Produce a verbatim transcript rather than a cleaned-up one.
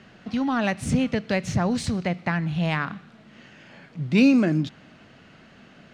Jumalat seetõttu, et sa usud, et ta on hea. Demons